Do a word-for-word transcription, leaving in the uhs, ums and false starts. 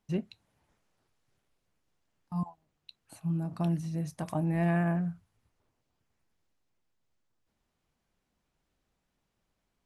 じあ、そんな感じでしたかね。